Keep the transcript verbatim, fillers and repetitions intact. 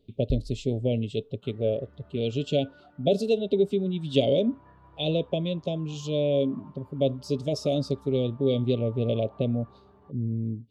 i potem chce się uwolnić od takiego, od takiego życia. Bardzo dawno tego filmu nie widziałem, ale pamiętam, że to chyba ze dwa seanse, które odbyłem wiele, wiele lat temu,